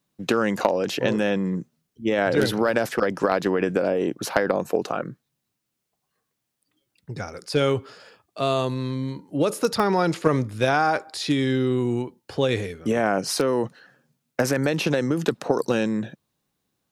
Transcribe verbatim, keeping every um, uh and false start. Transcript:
during college. Well, and then, yeah, it was right after I graduated that I was hired on full time. Got it. So um, what's the timeline from that to Playhaven? Yeah. So as I mentioned, I moved to Portland